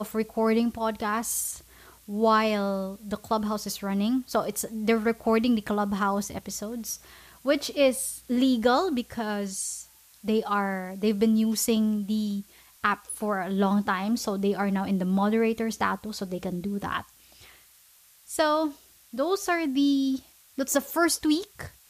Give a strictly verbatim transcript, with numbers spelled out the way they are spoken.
of recording podcasts while the Clubhouse is running. So it's they're recording the Clubhouse episodes, which is legal because they are they've been using the app for a long time, so they are now in the moderator status, so they can do that. So those are the that's the first week